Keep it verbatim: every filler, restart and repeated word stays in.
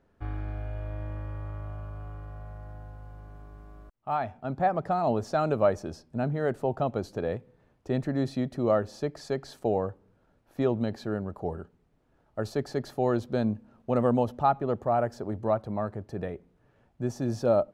Hi, I'm Pat McConnell with Sound Devices, and I'm here at Full Compass today to introduce you to our six six four field mixer and recorder. Our six six four has been one of our most popular products that we've brought to market to date. This is uh,